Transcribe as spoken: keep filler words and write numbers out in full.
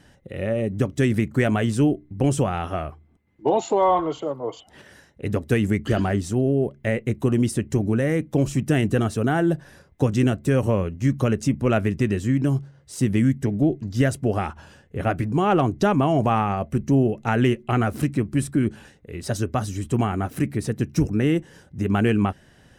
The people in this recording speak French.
Eh, docteur Yves Kouya-Maïzo, bonsoir. Bonsoir, monsieur Amos. Et docteur Yves Kouya-Maïzo est économiste togolais, consultant international, coordinateur du collectif pour la vérité des urnes, C V U Togo Diaspora. Et rapidement, à l'entame, on va plutôt aller en Afrique, puisque ça se passe justement en Afrique, cette tournée d'Emmanuel Macron.